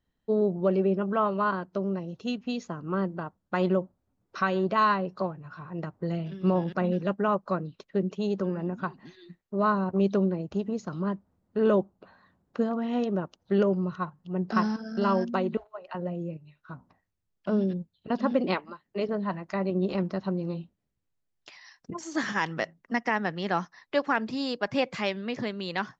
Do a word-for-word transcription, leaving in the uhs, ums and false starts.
ดูบริเวณรอบๆว่าตรงไหนที่พี่สามารถแบบไปหลบภัยได้ก่อนนะคะอันดับแรกอืมองไปรอบๆก่อนพื้นที่ตอืรงมนั้นนะอืคะมอืมว่ามีตรงไหนที่พี่สามารถหลบเพื่อไม่ให้แบบลมอะค่ะมันอ่พัดเราาไปด้วยอะไรอย่างเงี้ยค่ะเอออืมแล้วถ้าเป็นแอมอืม อะในสถานการณ์อย่างนี้แอมจะทำยังไงถ้าสถานแบบนาการแบบนี้เหรอด้วยความที่ประเทศไทยมันไม่เคยมีเนาะ